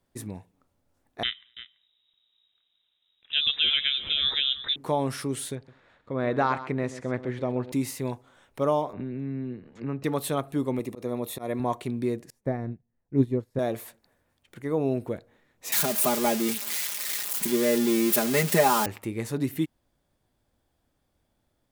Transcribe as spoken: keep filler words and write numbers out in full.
Conscious come Darkness, che mi è piaciuta moltissimo, però mh, non ti emoziona più come ti poteva emozionare Mockingbird, Stan, Lose Yourself, perché comunque si parla di, di livelli talmente alti che sono difficili